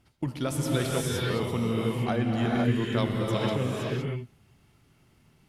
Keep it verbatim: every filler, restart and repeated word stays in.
Und lass es vielleicht noch äh, von allen, die mitgewirkt haben, unterzeichnen.